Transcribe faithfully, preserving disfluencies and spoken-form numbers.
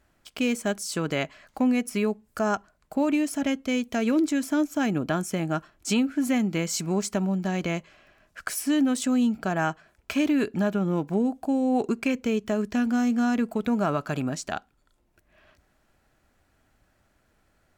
警察署で今月よっか、勾留されていたよんじゅうさんさいの男性が腎不全で死亡した問題で、複数の署員から蹴るなどの暴行を受けていた疑いがあることが分かりました。